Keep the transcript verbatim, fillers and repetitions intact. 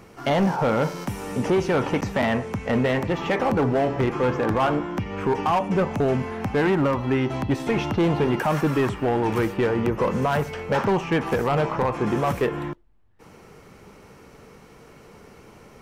and her, in case you're a Kicks fan, and then just check out the wallpapers that run throughout the home. Very lovely. You switch teams when you come to this wall over here. You've got nice metal strips that run across to demarcate